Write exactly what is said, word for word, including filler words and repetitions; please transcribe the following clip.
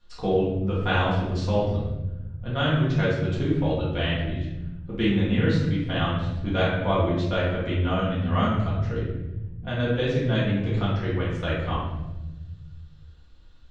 called the Fowls of the Sultan, a name which has the twofold advantage of being the nearest to be found to that by which they have been known in their own country, and of designating the country whence they come.